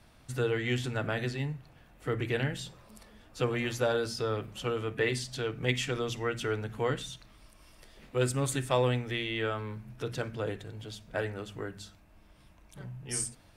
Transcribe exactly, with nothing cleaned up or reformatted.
that are used in that magazine for beginners. So we use that as a sort of a base to make sure those words are in the course. But it's mostly following the um, the template and just adding those words. You